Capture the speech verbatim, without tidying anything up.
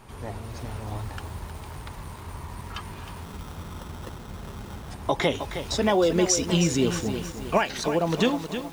Okay, okay. So that way it makes it easier for me. All right, so what I'm gonna do,